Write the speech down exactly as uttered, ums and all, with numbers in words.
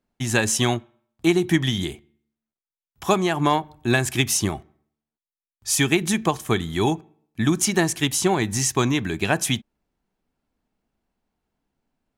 et les publier. Premièrement, l'inscription. Sur EduPortfolio, l'outil d'inscription est disponible gratuitement.